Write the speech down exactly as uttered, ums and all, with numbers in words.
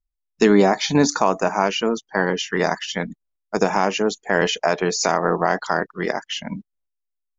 The reaction is called the Hajost-Parrish reaction or the Hajost-Parrish-Eder-Sauer-Richard reaction.